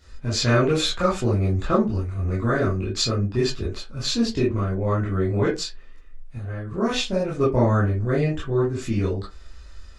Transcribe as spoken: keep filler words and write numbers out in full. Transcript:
A sound of scuffling and tumbling on the ground at some distance assisted my wandering wits, and I rushed out of the barn and ran toward the field.